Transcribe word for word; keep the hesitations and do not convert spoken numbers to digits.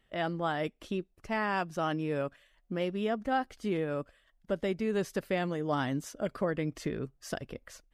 and like keep tabs on you, maybe abduct you. But they do this to family lines, according to psychics.